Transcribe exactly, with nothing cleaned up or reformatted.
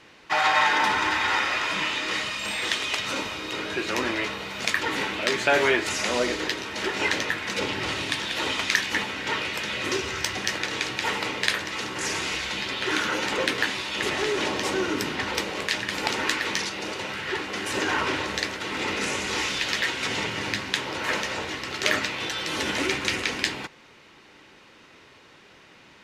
It's owning me. Why are you sideways? I don't like it.